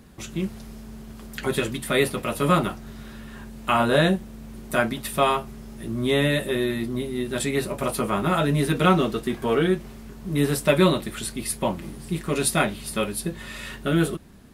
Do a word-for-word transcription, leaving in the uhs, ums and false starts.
chociaż bitwa jest opracowana, ale ta bitwa nie, nie, znaczy jest opracowana, ale nie zebrano do tej pory, nie zestawiono tych wszystkich wspomnień. Z nich korzystali historycy. Natomiast